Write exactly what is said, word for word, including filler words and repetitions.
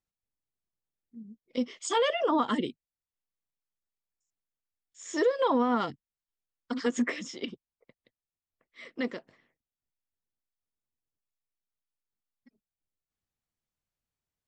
うん。え、されるのはあり？するのは、あ、恥ずかしい。なんか